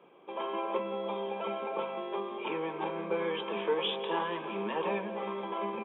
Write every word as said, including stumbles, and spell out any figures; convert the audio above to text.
He remembers the first time he met her.